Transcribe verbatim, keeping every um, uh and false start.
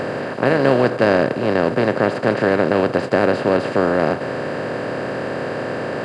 I don't know what the, you know, being across the country, I don't know what the status was for uh,